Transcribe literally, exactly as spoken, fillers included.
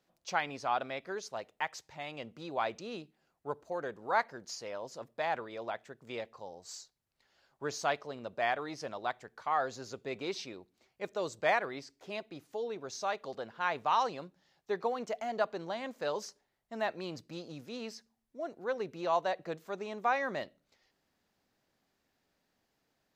Chinese automakers like XPeng and B Y D reported record sales of battery electric vehicles. Recycling the batteries in electric cars is a big issue. If those batteries can't be fully recycled in high volume, they're going to end up in landfills, and that means B E Vs wouldn't really be all that good for the environment.